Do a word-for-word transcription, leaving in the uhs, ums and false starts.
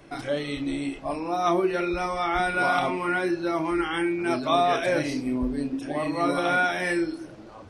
الله جل وعلا منزه عن نقائص والرذائل